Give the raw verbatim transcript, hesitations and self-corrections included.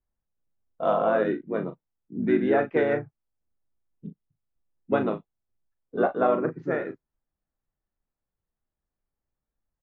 Ay, bueno, diría que, bueno, la, la verdad es que se,